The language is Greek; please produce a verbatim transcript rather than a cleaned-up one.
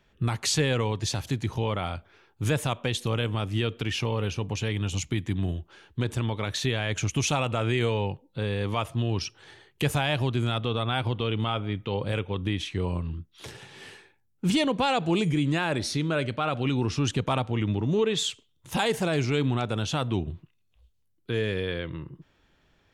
να ξέρω ότι σε αυτή τη χώρα δεν θα πέσει το ρεύμα δύο τρεις ώρες όπως έγινε στο σπίτι μου με τη θερμοκρασία έξω στους σαράντα δύο ε, βαθμούς και θα έχω τη δυνατότητα να έχω το ρημάδι, το air condition. Βγαίνω πάρα πολύ γκρινιάρης σήμερα και πάρα πολύ γρουσούς και πάρα πολύ μουρμούρης. Θα ήθελα η ζωή μου να ήταν σαν του. Ε,